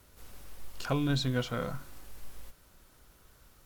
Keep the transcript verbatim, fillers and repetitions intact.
Kjalnesinga saga.